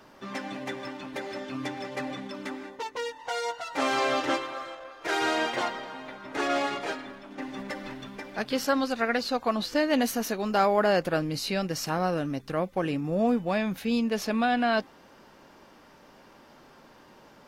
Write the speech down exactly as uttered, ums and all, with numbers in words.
Aquí estamos de regreso con usted en esta segunda hora de transmisión de sábado en Metrópoli. Muy buen fin de semana.